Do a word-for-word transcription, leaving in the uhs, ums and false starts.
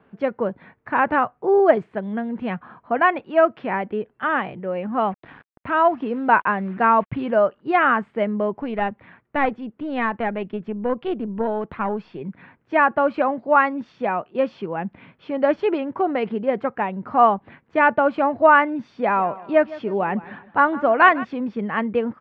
接棍骹头有诶酸软疼，互咱摇起来伫爱落吼，头晕目暗咬疲劳夜神无气力，代志定定袂记，就无记伫无头神。食多伤欢笑也受完，想到失眠困袂去，你会足艰苦。食多伤欢笑也受完，帮助咱心神安定。